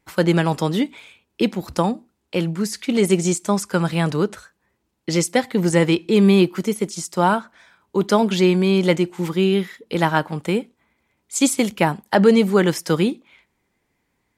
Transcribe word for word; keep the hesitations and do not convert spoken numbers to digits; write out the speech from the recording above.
parfois des malentendus, et pourtant, elle bouscule les existences comme rien d'autre. J'espère que vous avez aimé écouter cette histoire, autant que j'ai aimé la découvrir et la raconter. Si c'est le cas, abonnez-vous à Love Story.